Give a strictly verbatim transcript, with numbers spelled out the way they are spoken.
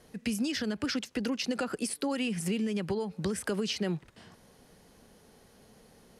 Пізніше напишуть в підручниках історії. Звільнення було блискавичним.